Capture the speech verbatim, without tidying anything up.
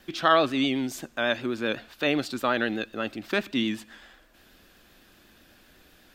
Charles Eames, uh, who was a famous designer in the nineteen fifties,